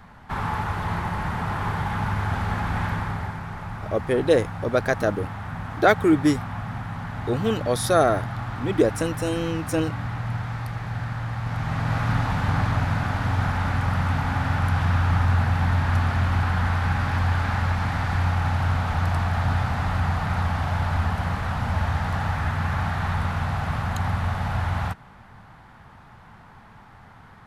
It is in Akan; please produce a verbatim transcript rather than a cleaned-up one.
Ɔpere dɛ ɔbɛkata do. Da koro bi, ohun ɔsɔ a ne dua tententen.